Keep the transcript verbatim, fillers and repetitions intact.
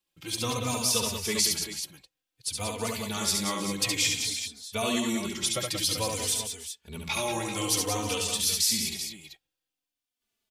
It is not about self-effacement. It's about recognizing our limitations, valuing the perspectives of others, and empowering those around us to succeed.